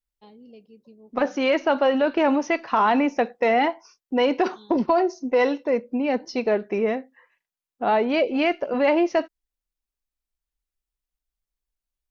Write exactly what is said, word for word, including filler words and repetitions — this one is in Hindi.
प्यारी लगी थी वो बस ये खाने समझ लो कि हम उसे खा नहीं सकते हैं, नहीं तो में। हाँ। वो स्मेल तो इतनी अच्छी करती है। हाँ, ये ये तो वही सब